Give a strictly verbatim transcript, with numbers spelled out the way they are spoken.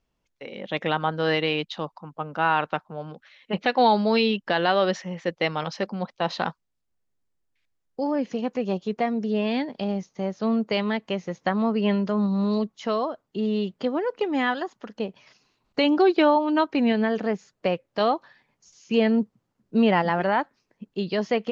eh, reclamando derechos con pancartas, como mu- está como muy calado a veces ese tema, no sé cómo está allá. Uy, fíjate que aquí también este es un tema que se está moviendo mucho y qué bueno que me hablas porque tengo yo una opinión al respecto. Sien- Mira, la verdad, y yo sé